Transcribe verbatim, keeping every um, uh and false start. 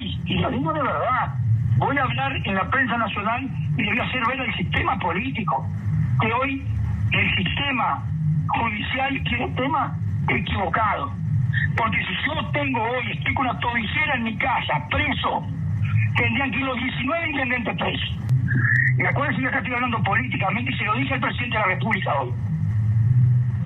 Y lo digo de verdad. Voy a hablar en la prensa nacional y le voy a hacer ver al sistema político que hoy el sistema judicial tiene un tema equivocado. Porque si yo tengo hoy, estoy con una tobillera en mi casa, preso, tendrían que ir los diecinueve intendentes presos. Y acuérdense que acá estoy hablando políticamente y se lo dije al presidente de la República hoy.